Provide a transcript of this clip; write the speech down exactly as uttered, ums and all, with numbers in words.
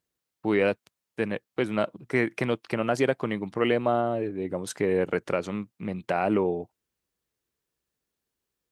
pudiera tener, pues, una, que, que no, que no naciera con ningún problema, de- digamos que de retraso mental o...